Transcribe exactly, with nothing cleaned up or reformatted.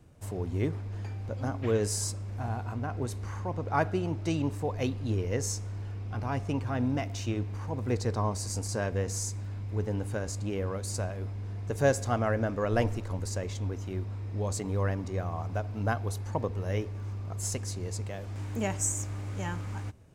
For you, but that was, uh, and that was probably, I've been Dean for eight years, and I think I met you probably at Diocesan Service within the first year or so. The first time I remember a lengthy conversation with you was in your M D R, and that, and that was probably about six years ago. Yes, yeah.